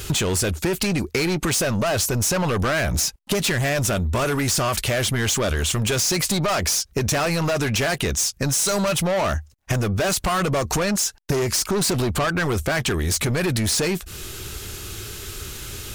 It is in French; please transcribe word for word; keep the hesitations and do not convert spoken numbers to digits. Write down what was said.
Essentials at fifty to eighty percent less than similar brands. Get your hands on buttery soft cashmere sweaters from just sixty bucks, Italian leather jackets, and so much more. And the best part about Quince, they exclusively partner with factories committed to safe